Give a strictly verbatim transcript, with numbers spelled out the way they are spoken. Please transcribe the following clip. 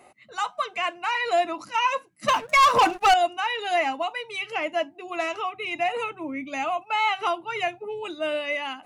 รับประกันได้เลยหนูกล้ากล้าคอนเฟิร์มได้เลยอะว่าไม่มีใครจะดูแลเขาดีได้เท่าหนูอีกแล้วอะแม่เขาก็ยังพูดเลยอะ